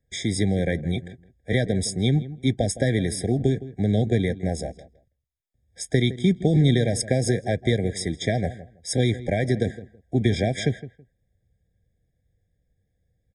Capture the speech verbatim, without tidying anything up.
зимой родник, рядом с ним и поставили срубы много лет назад. Старики помнили рассказы о первых сельчанах, своих прадедах, убежавших